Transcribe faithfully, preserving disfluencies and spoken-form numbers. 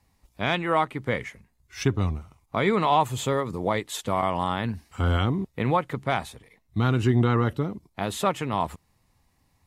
And your occupation? Shipowner. Are you an officer of the White Star Line? I am. In what capacity? Managing Director. As such an officer...